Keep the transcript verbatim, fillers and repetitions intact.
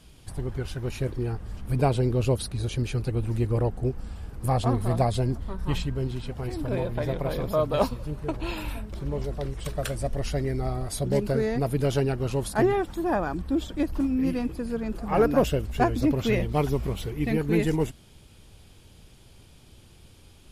dwudziestego pierwszego sierpnia wydarzeń gorzowskich z osiemdziesiątego drugiego roku, ważnych aha, wydarzeń. Aha. Jeśli będziecie Państwo dziękuję, mogli, zapraszam serdecznie. Dziękuję. Czy może Pani przekazać zaproszenie na sobotę, dziękuję. Na wydarzenia gorzowskie? A ja już czytałam, tu już jestem mniej więcej zorientowana. Ale proszę przyjąć tak, zaproszenie, bardzo proszę. I dziękuję. Jak będzie możliwe.